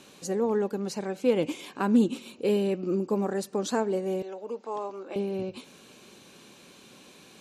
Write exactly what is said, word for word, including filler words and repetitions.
Desde luego, lo que me se refiere a mí eh, como responsable del grupo eh,